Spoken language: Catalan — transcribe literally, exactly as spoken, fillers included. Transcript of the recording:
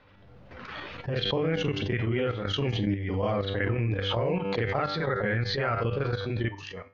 Es poden substituir els resums individuals per un de sol que faci referència a totes les contribucions.